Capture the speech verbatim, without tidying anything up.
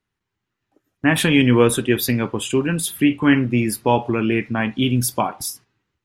National University of Singapore students frequent these popular late-night eating spots.